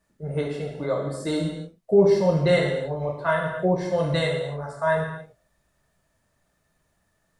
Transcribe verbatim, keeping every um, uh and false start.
in Haitian Creole. We say cochon den. One more time, cochon den. You understand?